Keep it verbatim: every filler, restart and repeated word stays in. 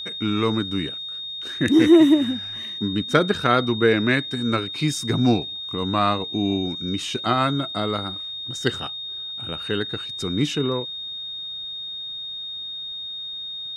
לא מדויק. מצד אחד הוא באמת נרקיס גמור, כלומר הוא נשען על המסכה, על החלק החיצוני שלו.